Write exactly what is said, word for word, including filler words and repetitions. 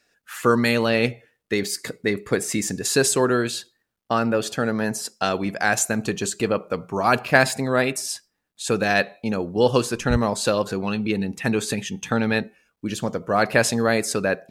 For Melee, they've they've put cease and desist orders on those tournaments. Uh, we've asked them to just give up the broadcasting rights so that, you know, we'll host the tournament ourselves. It won't even be a Nintendo sanctioned tournament. We just want the broadcasting rights so that